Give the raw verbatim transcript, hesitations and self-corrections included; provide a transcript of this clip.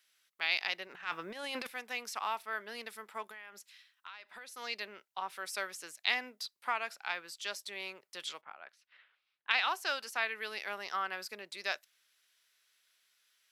right? I didn't have a million different things to offer, a million different programs. I personally didn't offer services and products. I was just doing digital products. I also decided really early on I was going to do that